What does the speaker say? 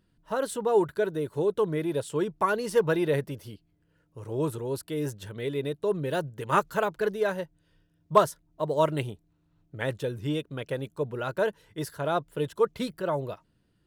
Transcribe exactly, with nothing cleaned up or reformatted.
हर सुबह उठकर देखो तो मेरी रसोई पानी से भरी रहती थी। रोज़ रोज़ के इस झमेले ने तो मेरा दिमाग खराब कर दिया है। बस अब और नहीं, मैं जल्द ही एक मैकेनिक को बुलाकर इस खराब फ़्रिज को ठीक कराऊँगा।